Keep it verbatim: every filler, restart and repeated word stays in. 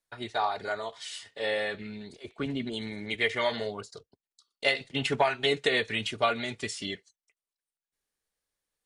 chitarra, no? Ehm, e quindi mi, mi piaceva molto. E principalmente, principalmente sì.